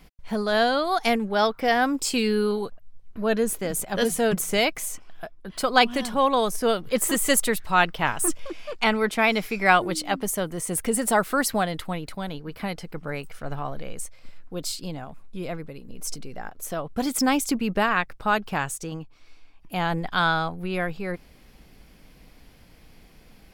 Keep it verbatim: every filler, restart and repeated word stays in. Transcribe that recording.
Hello and welcome to, what is this, episode six? To, like wow. the total, so it's the Sisters Podcast. And we're trying to figure out which episode this is because it's our first one in twenty twenty. We kind of took a break for the holidays, which, you know, you, everybody needs to do that. So, but it's nice to be back podcasting. And uh, we are here